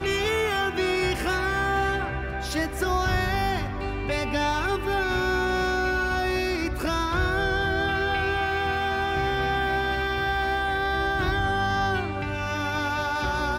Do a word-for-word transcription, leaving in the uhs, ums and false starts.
אני אביך שצועק בגאווה איתך.